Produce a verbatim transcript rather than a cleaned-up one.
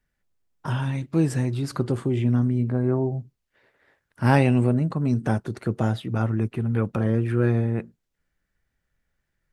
Ai, pois é, disso que eu tô fugindo, amiga. Eu. Ai, eu não vou nem comentar tudo que eu passo de barulho aqui no meu prédio. É.